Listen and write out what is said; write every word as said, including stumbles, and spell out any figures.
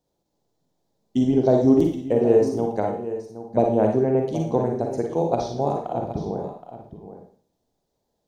Ibilgailurik ere ez neukan, baina Julenekin komentatzeko asmoa hartu nuen.